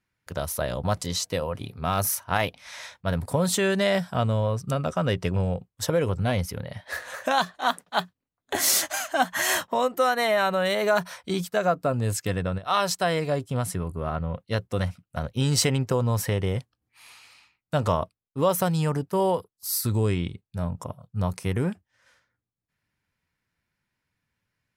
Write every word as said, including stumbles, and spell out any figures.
ください。お待ちしております。はい。まあでも今週ね、あの、なんだかんだ言ってもう喋ることないんですよね。本当はね、あの映画行きたかったんですけれどね、あ、明日映画行きますよ、僕は。あの、やっとね、あの、インシェリン島の精霊。なんか、噂によると、すごい、なんか、泣ける